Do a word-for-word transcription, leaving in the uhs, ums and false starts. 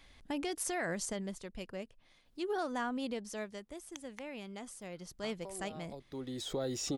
"My good sir," said Mister Pickwick, "you will allow me to observe that this is a very unnecessary display of excitement."